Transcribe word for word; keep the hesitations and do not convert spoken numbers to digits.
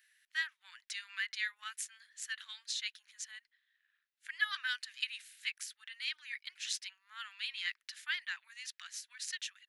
That won't do, my dear Watson, said Holmes, shaking his head. For no amount of itty fix would enable your interesting monomaniac to find out where these busts were situated.